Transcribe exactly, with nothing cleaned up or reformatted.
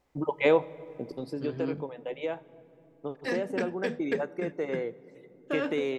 un bloqueo. Entonces yo te recomendaría, no sé, hacer alguna actividad que te, que te